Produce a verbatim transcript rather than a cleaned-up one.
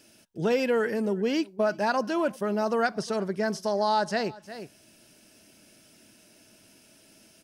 later in the week, but that'll do it for another episode of Against All Odds. Hey,